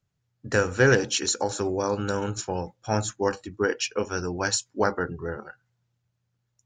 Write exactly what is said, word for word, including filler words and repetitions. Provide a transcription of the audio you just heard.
The village is also well known for Ponsworthy Bridge over the West Webburn River.